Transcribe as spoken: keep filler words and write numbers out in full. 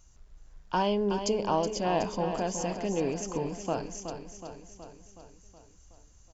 I am meeting Alta at Hong Kah Secondary School first.